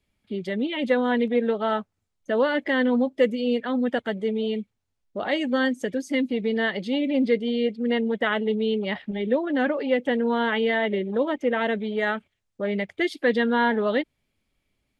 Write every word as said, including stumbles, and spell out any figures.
في جميع جوانب اللغة سواء كانوا مبتدئين أو متقدمين، وأيضاً ستسهم في بناء جيل جديد من المتعلمين يحملون رؤية واعية للغة العربية ولنكتشف جمال وغنى